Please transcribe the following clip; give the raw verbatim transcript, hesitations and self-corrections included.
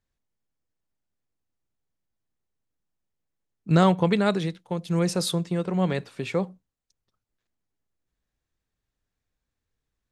Não, combinado, a gente continua esse assunto em outro momento, fechou?